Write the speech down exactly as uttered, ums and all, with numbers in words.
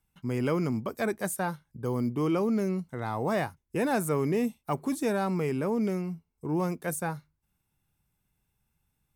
mai launin baƙar ƙasa da wando launin rawaya. Yana zaune a kujera mai launin ruwan ƙasa.